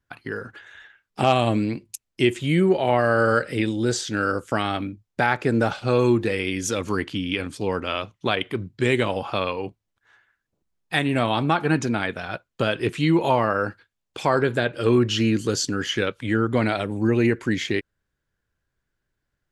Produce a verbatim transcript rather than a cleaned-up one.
here. Um, if you are a listener from back in the Ho days of Ricky in Florida, like big ol' Ho, and, you know, I'm not going to deny that, but if you are part of that O G listenership, you're going to really appreciate